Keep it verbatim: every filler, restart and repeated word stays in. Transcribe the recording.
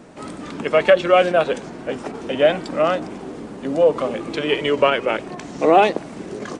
If I catch you riding at it again, right, you walk on it until you get your new bike back. All right?